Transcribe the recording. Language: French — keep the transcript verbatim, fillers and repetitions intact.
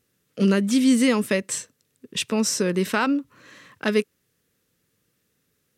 on a divisé, en fait, je pense, les femmes avec